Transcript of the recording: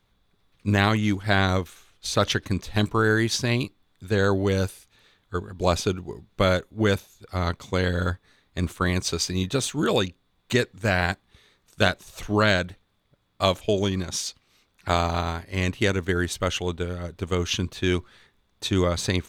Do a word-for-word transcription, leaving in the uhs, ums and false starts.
now you have such a contemporary saint there with, or blessed, but with uh, Clare and Francis, and you just really get that that thread of holiness. Uh, and he had a very special de- devotion to to uh, Saint